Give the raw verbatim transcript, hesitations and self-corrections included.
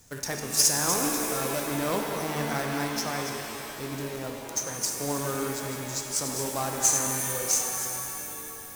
type of sound, uh, let me know, and I might try maybe doing a Transformers, maybe just some robotic sounding voice.